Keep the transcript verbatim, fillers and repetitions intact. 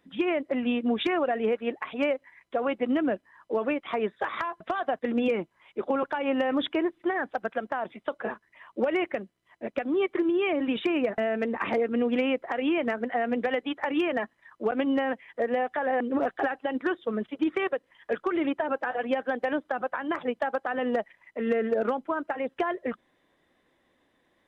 ديال اللي مجاوره لهذه الاحياء كوادي النمر وواد حي الصحه فاضت المياه. يقول القائل مشكله سنه صبت الامطار في سكره، ولكن كميه المياه اللي جايه من من ولايه اريانا من من بلديه اريانا ومن قلعه الاندلس ومن سيدي ثابت، الكل اللي تهبط على رياض الاندلس، تهبط على النحل، تهبط على الرومبوان تاع الاسكال،